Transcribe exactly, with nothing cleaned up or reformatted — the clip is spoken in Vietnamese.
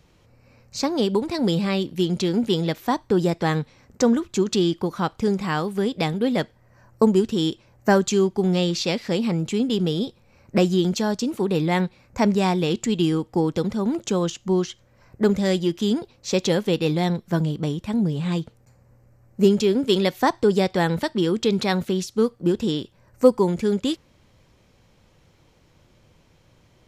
Sáng ngày bốn tháng mười hai, Viện trưởng Viện Lập pháp Tô Gia Toàn, trong lúc chủ trì cuộc họp thương thảo với đảng đối lập, ông biểu thị vào chiều cùng ngày sẽ khởi hành chuyến đi Mỹ, đại diện cho chính phủ Đài Loan tham gia lễ truy điệu cựu Tổng thống George Bush, đồng thời dự kiến sẽ trở về Đài Loan vào ngày bảy tháng mười hai. Viện trưởng Viện Lập pháp Tô Gia Toàn phát biểu trên trang Facebook biểu thị vô cùng thương tiếc